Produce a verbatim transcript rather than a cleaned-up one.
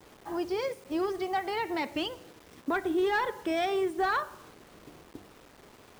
which is used in the direct mapping, but here K is the